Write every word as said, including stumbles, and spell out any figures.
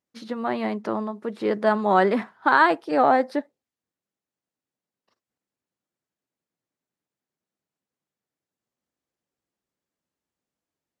De manhã, então não podia dar mole. Ai, que ódio.